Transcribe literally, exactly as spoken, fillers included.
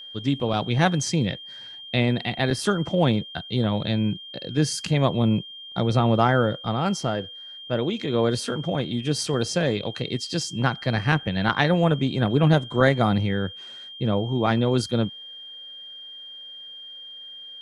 Oladipo out. We haven't seen it. And at a certain point, you know, and this came up when I was on with Ira on Onside about a week ago. At a certain point, you just sort of say, okay, it's just not going to happen. And I don't want to be, you know, we don't have Greg on here, you know, who I know is going to